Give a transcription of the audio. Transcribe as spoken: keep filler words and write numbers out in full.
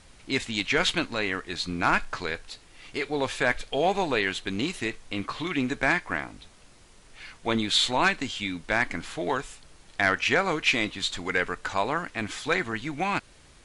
If the adjustment layer is not clipped, it will affect all the layers beneath it, including the background. When you slide the hue back and forth, our jello changes to whatever color and flavor you want.